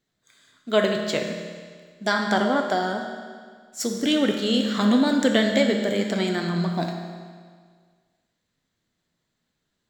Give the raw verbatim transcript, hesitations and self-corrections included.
గడువిచ్చాడు. దాని తర్వాత సుగ్రీవుడికి హనుమంతుడంటే విపరీతమైన నమ్మకం.